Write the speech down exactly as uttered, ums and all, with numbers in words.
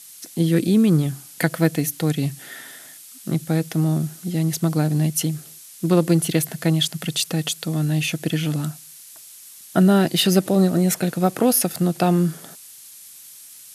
ее имени, как в этой истории. И поэтому я не смогла ее найти. Было бы интересно, конечно, прочитать, что она еще пережила. Она еще заполнила несколько вопросов, но там